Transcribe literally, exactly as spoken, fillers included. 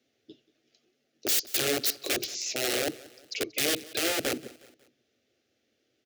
The stones could fall to eight thousand.